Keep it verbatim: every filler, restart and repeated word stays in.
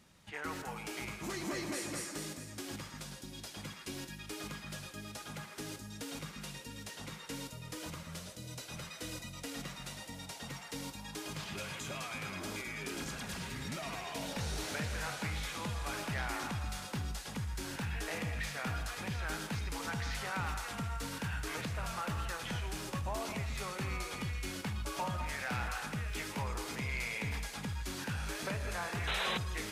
Quiero morir. The time is now. Μέτρα πίσω βαριά. Έριξα μέσα στη μοναξιά. Μες στα μάτια σου όλη η ζωή. Όνειρα και κορμί. Πέτρα ρίχνω και